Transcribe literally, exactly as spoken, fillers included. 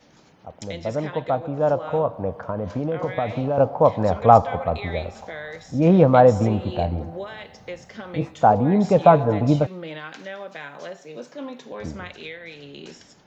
अपने बदन को पाकीज़ा रखो, अपने खाने पीने को पाकीज़ा रखो, अपने अखलाक को पाकीज़ा रखो। यही हमारे दीन की तालीम। इस तालीम के साथ ज़िंदगी